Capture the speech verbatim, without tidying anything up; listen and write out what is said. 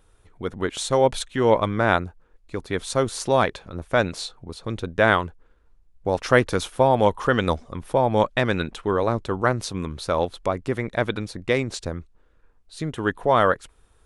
with which so obscure a man, guilty of so slight an offence, was hunted down, while traitors far more criminal and far more eminent were allowed to ransom themselves by giving evidence against him, seemed to require explanation.